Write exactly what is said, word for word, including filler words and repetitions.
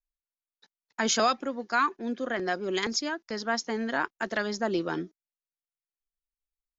Això va provocar un torrent de violència que es va estendre a través del Líban.